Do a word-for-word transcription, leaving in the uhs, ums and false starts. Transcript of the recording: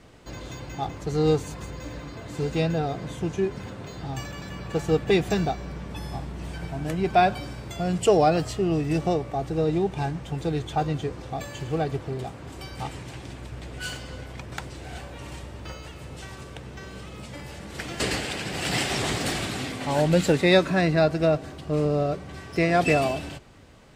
啊，这是时间的数据啊，这是备份的啊。我们一般嗯做完了记录以后，把这个 U 盘从这里插进去，好取出来就可以了啊。好，我们首先要看一下这个呃电压表。